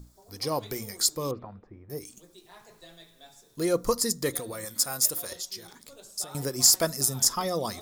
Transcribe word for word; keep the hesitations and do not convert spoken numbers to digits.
the job being exposed on T V. Leo puts his dick away and turns to face Jack, saying that he spent his entire life